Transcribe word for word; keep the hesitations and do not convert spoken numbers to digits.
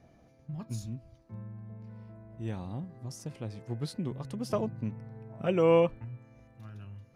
Mods? Mhm. Ja, was ist denn vielleicht? Wo bist denn du? Ach, du bist da unten. Hallo.